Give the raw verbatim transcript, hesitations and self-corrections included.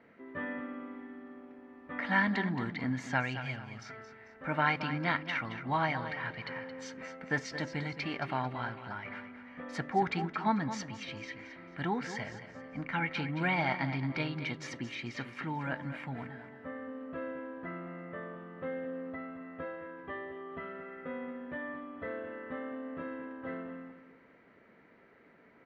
Clarendon Wood in the Surrey Hills, providing natural, wild habitats for the stability of our wildlife, supporting common species, but also encouraging rare and endangered species of flora and fauna.